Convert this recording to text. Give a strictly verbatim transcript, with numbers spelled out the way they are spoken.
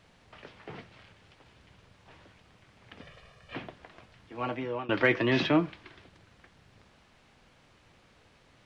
You want to be the one to break the news to him?